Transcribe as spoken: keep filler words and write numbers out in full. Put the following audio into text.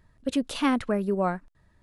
But you can't where you are.